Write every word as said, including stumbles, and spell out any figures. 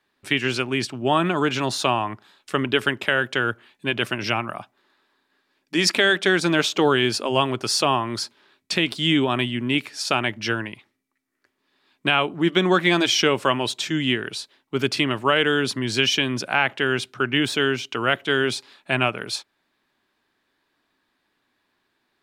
features at least one original song from a different character in a different genre. These characters and their stories, along with the songs, take you on a unique sonic journey. Now, we've been working on this show for almost two years with a team of writers, musicians, actors, producers, directors, and others.